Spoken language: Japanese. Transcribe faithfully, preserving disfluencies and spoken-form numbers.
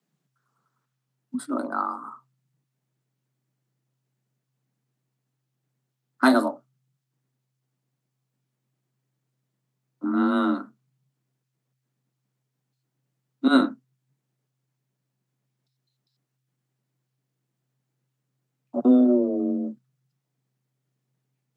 面白いな。はい、どうぞ。うーん。うん。おお。